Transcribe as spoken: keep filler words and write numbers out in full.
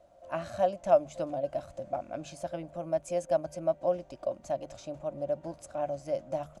ახალი თავმჯდომარე გახდება. Ამ შესახებ ინფორმაციას გამოცემა პოლიტიკომ საკითხში ინფორმირებულ წყაროზე